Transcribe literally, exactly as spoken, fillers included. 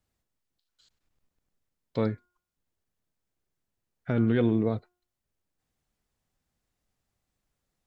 طيب، حلو، يلا اللي بعده.